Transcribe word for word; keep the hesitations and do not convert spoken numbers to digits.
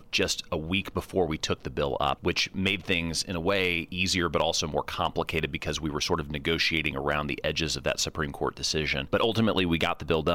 just a week before we took the bill up, which made things in a way easier, but also more complicated because we were sort of negotiating around the edges of that Supreme Court decision. But ultimately, we got the bill done.